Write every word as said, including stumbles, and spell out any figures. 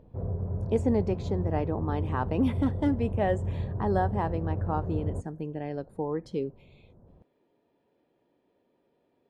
It's an addiction that I don't mind having because I love having my coffee and it's something that I look forward to.